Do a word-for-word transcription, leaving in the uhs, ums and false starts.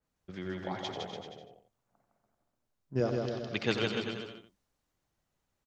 It would be rewatchable. Yeah. yeah. Because with,